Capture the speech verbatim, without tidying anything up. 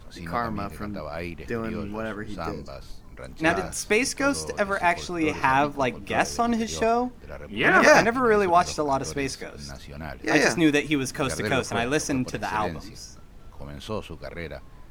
karma from doing whatever he did. Now, did Space Ghost ever actually have, like, guests on his show? Yeah. I never, I never really watched a lot of Space Ghost. Yeah, I just knew that he was coast to coast, and I listened to the albums.